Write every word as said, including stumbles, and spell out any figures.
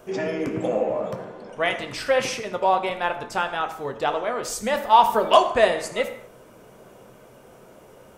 Game on. Brandon Trish in the ball game out of the timeout for Delaware. Smith off for Lopez. Nif